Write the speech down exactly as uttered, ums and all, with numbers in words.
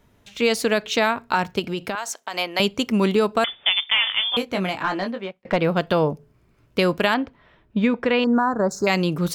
રાષ્ટ્રીય સુરક્ષા, આર્થિક વિકાસ અને નૈતિક મૂલ્યો પર તેમણે આનંદ વ્યક્ત કર્યો હતો. તે ઉપરાંત યુક્રેઇનમાં રશિયાની ઘૂસ